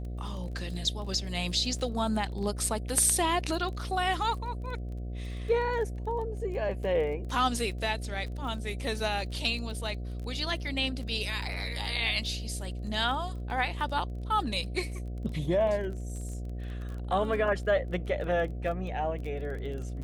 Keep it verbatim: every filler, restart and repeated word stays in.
oh goodness, what was her name? She's the one that looks like the sad little clown. Yes, Pomsy, I think. Pomsy, that's right, Pomsy. Because uh, Kane was like, would you like your name to be... And she's like, no? All right, how about Pomni? Yes. Oh my gosh, that the the gummy alligator is